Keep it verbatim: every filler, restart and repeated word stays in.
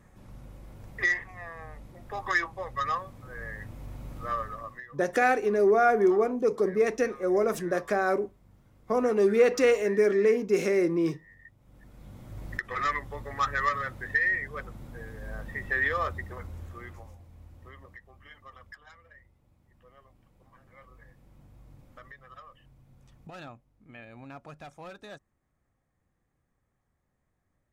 Un poco y un poco, ¿no? Eh, la, los amigos. Dakar ina wawi wonde ko mbiyeten e wolof Dakaru hono no wiyete e nder leydi he ni. Poner un poco más de verde al P G y bueno, eh, así se dio, así que bueno, tuvimos, tuvimos que cumplir con la palabra y, y poner un poco más de verde también a la dos. Bueno, una apuesta fuerte.